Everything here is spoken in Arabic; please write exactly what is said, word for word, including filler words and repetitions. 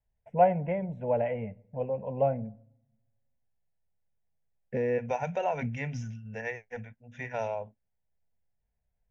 اوفلاين جيمز ولا ايه ولا الاونلاين؟ آه، بحب ألعب الجيمز اللي هي بيكون فيها